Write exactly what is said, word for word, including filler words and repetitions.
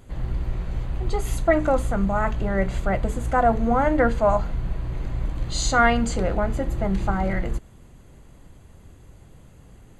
And just sprinkle some black irid frit. This has got a wonderful shine to it once it's been fired. It's